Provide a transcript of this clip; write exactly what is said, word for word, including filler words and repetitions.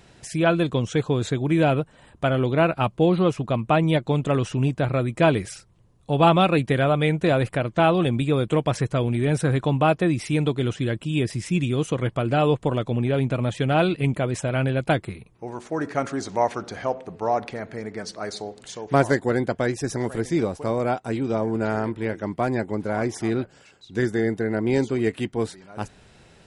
del Consejo de Seguridad para lograr apoyo a su campaña contra los sunitas radicales. Obama reiteradamente ha descartado el envío de tropas estadounidenses de combate, diciendo que los iraquíes y sirios, respaldados por la comunidad internacional, encabezarán el ataque. Más de cuarenta países han ofrecido hasta ahora ayuda a una amplia campaña contra ISIL, desde entrenamiento y equipos hasta